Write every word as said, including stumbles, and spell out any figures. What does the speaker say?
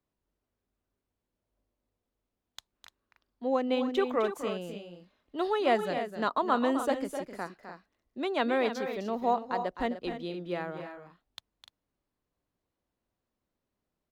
Mewɔ nantwi koro tee. Ne ho yɛ dzen na ɔma me nsa ka sika. Menya me rekye fi no hɔ adapan ebien biara.